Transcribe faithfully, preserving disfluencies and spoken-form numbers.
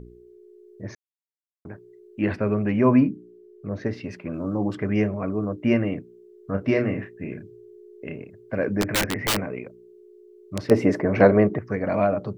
Es, y hasta donde yo vi, no sé si es que no, no busqué bien o algo, no tiene, no tiene este, eh, tra- detrás de escena, digamos. No sé si es que realmente fue grabada